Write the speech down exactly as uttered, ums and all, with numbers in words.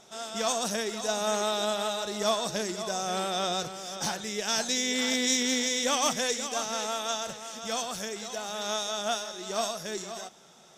یا حیدر یا حیدر علی علی یا حیدر یا حیدر یا حیدر